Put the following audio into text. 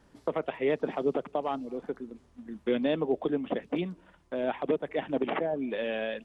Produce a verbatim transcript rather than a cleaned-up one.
مصطفى تحياتي لحضرتك طبعا ولأسرة البرنامج وكل المشاهدين. حضرتك احنا بالفعل